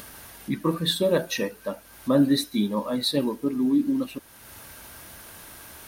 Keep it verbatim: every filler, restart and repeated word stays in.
Il professore accetta, ma il destino ha in serbo per lui una sorpresa.